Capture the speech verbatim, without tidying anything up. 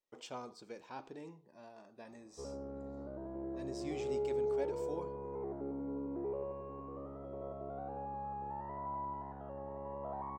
chance of it happening uh, than is than is usually given credit for.